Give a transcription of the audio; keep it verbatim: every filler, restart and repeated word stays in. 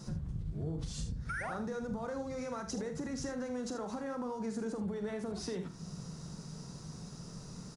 오씨. 남대 없는 벌의 공격에 마치 매트릭스 한 장면처럼 화려한 방어 기술을 선보이는 혜성씨.